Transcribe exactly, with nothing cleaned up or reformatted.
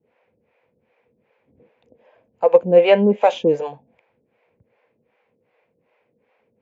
Обыкновенный фашизм.